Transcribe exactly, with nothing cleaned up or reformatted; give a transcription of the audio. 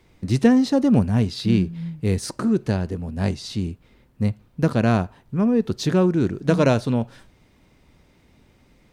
自転車でもないし、うんえー、スクーターでもないし、ね、だから今までと違うルールだからその